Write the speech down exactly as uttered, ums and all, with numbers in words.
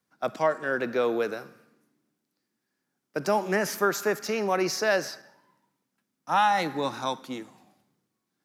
a partner to go with him. But don't miss verse fifteen, what he says, I will help you.